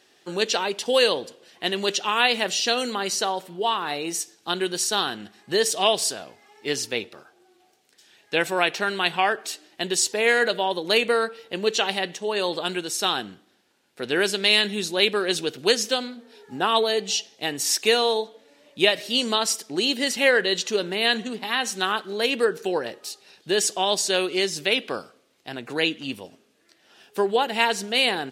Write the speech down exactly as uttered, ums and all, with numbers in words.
in which I toiled, and in which I have shown myself wise under the sun. This also is vapor. Therefore I turned my heart and despaired of all the labor in which I had toiled under the sun. For there is a man whose labor is with wisdom, knowledge, and skill, yet he must leave his heritage to a man who has not labored for it. This also is vapor and a great evil. For what has man